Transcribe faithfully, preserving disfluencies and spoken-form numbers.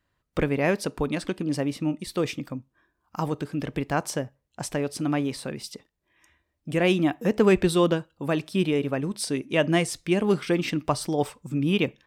проверяются по нескольким независимым источникам, а вот их интерпретация остается на моей совести. Героиня этого эпизода – валькирия революции и одна из первых женщин-послов в мире,